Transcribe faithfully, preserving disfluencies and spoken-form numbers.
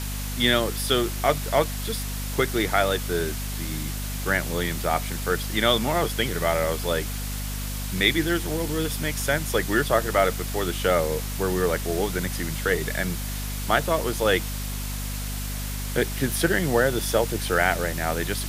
You know, so I'll I'll just quickly highlight the the Grant Williams option first. You know, the more I was thinking about it, I was like, maybe there's a world where this makes sense. Like, we were talking about it before the show, where we were like, well, what would the Knicks even trade? And my thought was like, considering where the Celtics are at right now, they just